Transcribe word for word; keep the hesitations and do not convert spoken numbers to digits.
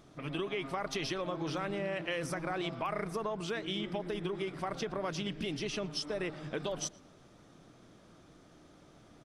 W drugiej kwarcie zielonogórzanie zagrali bardzo dobrze i po tej drugiej kwarcie prowadzili pięćdziesiąt cztery do czterech.